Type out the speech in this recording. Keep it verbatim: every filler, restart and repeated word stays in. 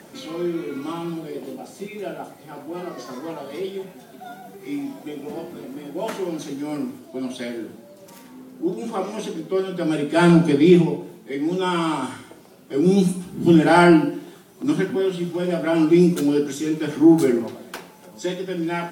Soy hermano de, de Basila, la que es abuela, que es abuela de ellos, y me, me, me gozo en el Señor conocerlo. Hubo un famoso escritor norteamericano que dijo en, una, en un funeral, no recuerdo si fue de Abraham Lincoln o del presidente Roosevelt, sé que terminaba